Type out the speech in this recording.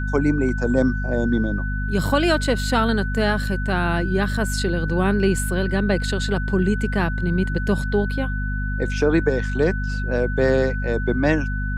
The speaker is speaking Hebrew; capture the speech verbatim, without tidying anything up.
יכולים להתעלם ממנו. יכול להיות שאפשר לנתח את היחס של ארדואן לישראל גם בהקשר של הפוליטיקה הפנימית בתוך טורקיה? אפשרי בהחלט. במרץ